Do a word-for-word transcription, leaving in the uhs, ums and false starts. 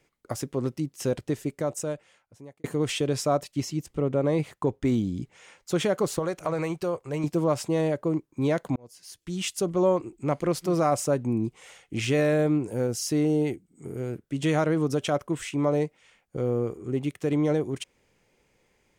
asi podle té certifikace asi nějakých jako šedesát tisíc prodaných kopií, což je jako solid, ale není to, není to vlastně jako nijak moc. Spíš, co bylo naprosto zásadní, že si P J Harvey od začátku všímali lidi, kteří měli určitě